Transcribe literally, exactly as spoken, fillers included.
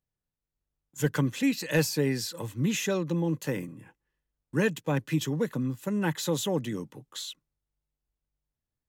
The Complete Essays of Michel de Montaigne, read by Peter Wickham for Naxos Audiobooks.